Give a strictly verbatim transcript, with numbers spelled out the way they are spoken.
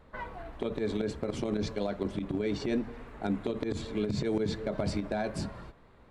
totes les persones que la constitueixen, amb totes les seues capacitats